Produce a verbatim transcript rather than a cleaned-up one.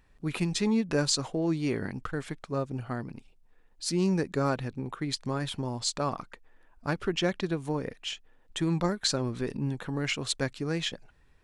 We continued thus a whole year in perfect love and harmony. Seeing that God had increased my small stock, I projected a voyage, to embark some of it in a commercial speculation.